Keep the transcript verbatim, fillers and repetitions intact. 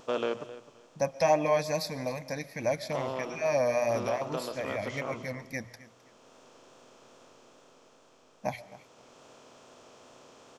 غالبا. ده بتاع اللي هو جاسون، لو انت ليك في الاكشن وكده. اه ده لا ده ما بص سمعتش هيعجبك عنه. جامد جدا.